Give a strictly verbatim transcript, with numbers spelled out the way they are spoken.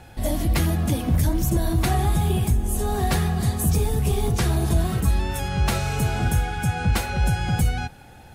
Every good thing comes my way, so I still get over.